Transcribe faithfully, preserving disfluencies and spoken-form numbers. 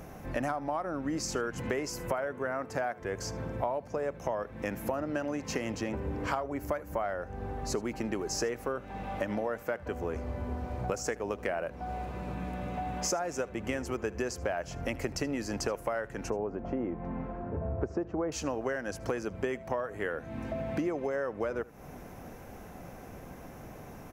and how modern research-based fireground tactics all play a part in fundamentally changing how we fight fire so we can do it safer and more effectively. Let's take a look at it. Size up begins with a dispatch and continues until fire control is achieved. But situational awareness plays a big part here. Be aware of weather